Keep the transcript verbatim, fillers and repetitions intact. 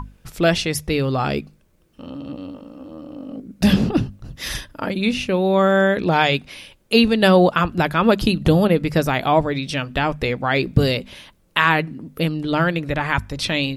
Flesh is still like, mm, are you sure? Like, even though I'm like, I'm gonna keep doing it because I already jumped out there, right? But I am learning that I have to change